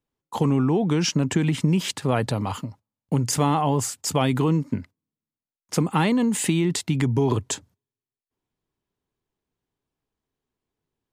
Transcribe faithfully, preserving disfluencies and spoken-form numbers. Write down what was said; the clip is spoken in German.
chronologisch natürlich nicht weitermachen. Und zwar aus zwei Gründen. Zum einen fehlt die Geburt.